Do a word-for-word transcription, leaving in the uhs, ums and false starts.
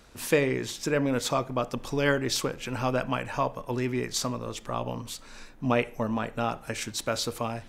phase. Today I'm going to talk about the polarity switch and how that might help alleviate some of those problems. Might or might not, I should specify.